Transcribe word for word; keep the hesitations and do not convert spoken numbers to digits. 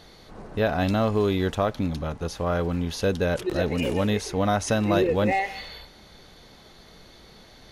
Yeah, I know who you're talking about. That's why when you said that, like when when he's when I send like when.